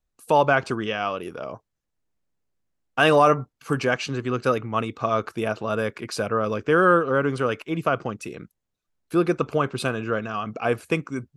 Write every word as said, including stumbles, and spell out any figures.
fall back to reality, though. I think a lot of projections, if you looked at like Money Puck, The Athletic, et cetera, like their Red Wings are like eighty-five point team. If you look at the point percentage right now, I'm, I think that